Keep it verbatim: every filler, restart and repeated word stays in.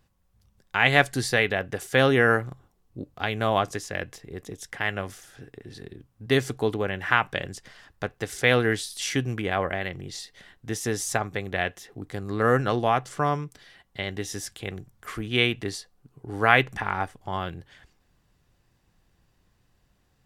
I have to say that the failure, I know, as I said, it, it's kind of difficult when it happens, but the failures shouldn't be our enemies. This is something that we can learn a lot from, and this is can create this right path on